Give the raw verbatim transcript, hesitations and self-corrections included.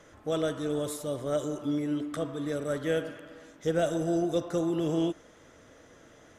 والأجر والصفاء من قبل الرجب هباؤه وكونه